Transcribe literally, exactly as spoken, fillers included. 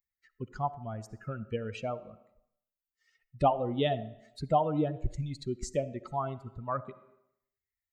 would compromise the current bearish outlook. Dollar yen. So dollar yen continues to extend declines with the market